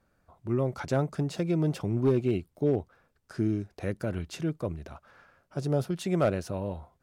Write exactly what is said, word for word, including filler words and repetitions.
물론 가장 큰 책임은 정부에게 있고 그 대가를 치를 겁니다. 하지만 솔직히 말해서